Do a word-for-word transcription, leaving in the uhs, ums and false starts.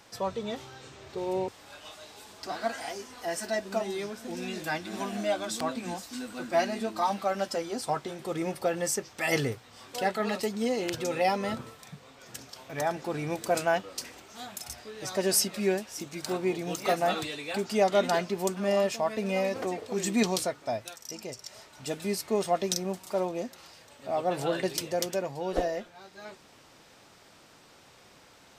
Shorting है। तो तो अगर ऐसा टाइप का उन्नीस नाइनटीन वोल्ट में अगर शॉर्टिंग हो तो पहले जो काम करना चाहिए, शॉर्टिंग को रिमूव करने से पहले क्या करना चाहिए, ये जो रैम है, रैम को रिमूव करना है। इसका जो सीपीयू है, सीपीयू को भी रिमूव करना है, क्योंकि अगर नाइन्टी वोल्ट में शॉर्टिंग है तो कुछ भी हो सकता है। ठीक है, जब भी इसको शॉर्टिंग रिमूव करोगे, अगर वोल्टेज इधर उधर हो जाए